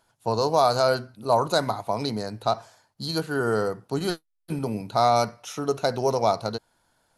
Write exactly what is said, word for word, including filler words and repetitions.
否则的话，他老是在马房里面，他一个是不运动，他吃的太多的话，他的